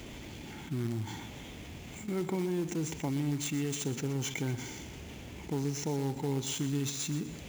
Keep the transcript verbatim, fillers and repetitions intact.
Wykonuję test pamięci, jeszcze troszkę, pozostało około trzydzieści